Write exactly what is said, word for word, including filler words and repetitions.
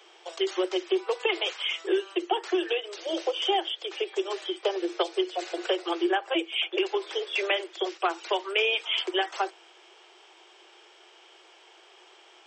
doit être développé, mais euh, c'est pas que le mot recherche qui fait que nos systèmes de santé sont complètement délabrés. Les ressources humaines ne sont pas formées, la pratique